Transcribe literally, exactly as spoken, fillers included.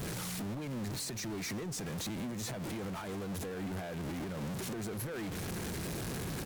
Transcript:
wind situation incidents. You, you just have you have an island there. You had you know there's a very